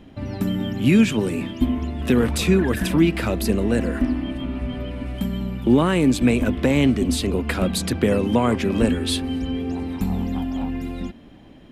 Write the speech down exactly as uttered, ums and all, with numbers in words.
Usually, there are two or three cubs in a litter. Lions may abandon single cubs to bear larger litters.